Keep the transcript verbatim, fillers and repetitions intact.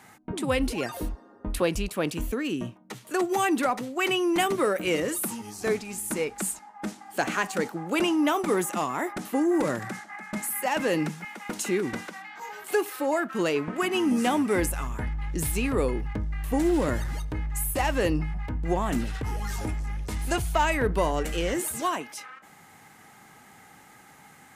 twentieth, twenty twenty-three. The one-drop winning number is thirty-six. The hat-trick winning numbers are four, seven, two. The four-play winning numbers are zero, four, seven, one. The fireball is white.